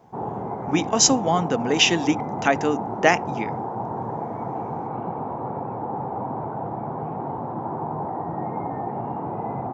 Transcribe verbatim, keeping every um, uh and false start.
We also won the Malaysia League title that year.